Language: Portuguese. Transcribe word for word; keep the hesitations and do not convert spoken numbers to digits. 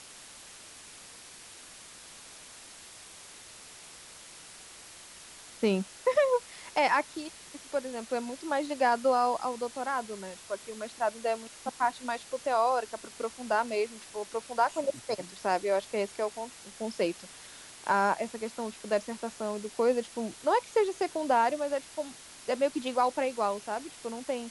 Sim. É, aqui, por exemplo, é muito mais ligado ao, ao doutorado, né? Tipo, aqui o mestrado ainda é muito essa parte mais, tipo, teórica, para aprofundar mesmo, tipo, aprofundar conhecimentos, sabe? Eu acho que é esse que é o, con o conceito. A, essa questão, tipo, da dissertação e do coisa, tipo, não é que seja secundário, mas é, tipo, é meio que de igual para igual, sabe? Tipo, não tem